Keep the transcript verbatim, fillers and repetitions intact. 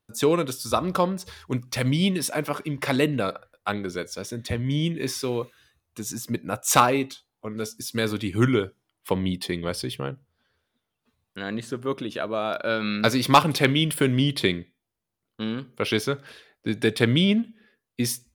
des Zusammenkommens und Termin ist einfach im Kalender angesetzt. Das heißt, ein Termin ist so, das ist mit einer Zeit und das ist mehr so die Hülle vom Meeting, weißt du, ich meine? Ja, nicht so wirklich, aber... Ähm also ich mache einen Termin für ein Meeting. Mhm. Verstehst du? Der, der Termin ist